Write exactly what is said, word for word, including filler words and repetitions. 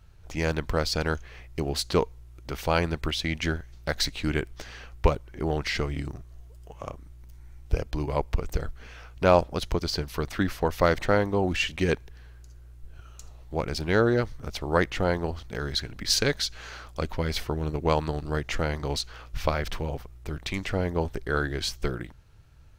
at the end and press enter, it will still define the procedure, execute it, but it won't show you um, that blue output there. Now let's put this in for a three four five triangle. We should get what as an area? That's a right triangle. The area is going to be six. Likewise, for one of the well-known right triangles, five, twelve, thirteen triangle, the area is thirty.